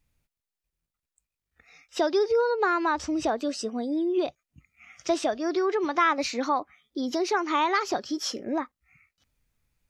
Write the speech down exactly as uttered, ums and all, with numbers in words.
小丢丢的妈妈从小就喜欢音乐，在小丢丢这么大的时候，已经上台拉小提琴了。